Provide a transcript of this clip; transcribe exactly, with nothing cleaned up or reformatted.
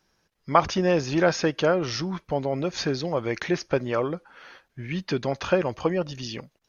Martínez Vilaseca joue pendant neuf saisons avec l'Espanyol, huit d'entre elles en première division.